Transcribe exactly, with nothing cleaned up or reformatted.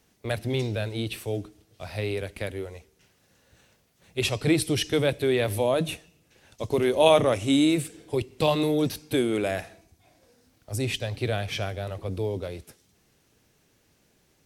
mert minden így fog a helyére kerülni. És ha Krisztus követője vagy, akkor ő arra hív, hogy tanuld tőle az Isten királyságának a dolgait.